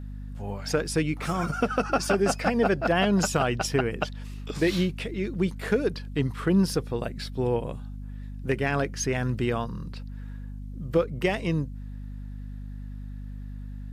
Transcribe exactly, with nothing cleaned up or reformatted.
Boy. So, so you can't. So there's kind of a downside to it that you, you we could, in principle, explore the galaxy and beyond, but getting